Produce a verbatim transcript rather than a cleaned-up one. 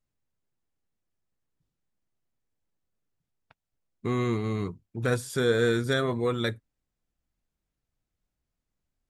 امم بس آه، زي ما بقول لك.